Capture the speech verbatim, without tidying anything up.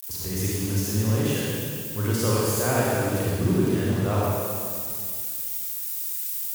basic human stimulation. We're just so ecstatic that we can move again without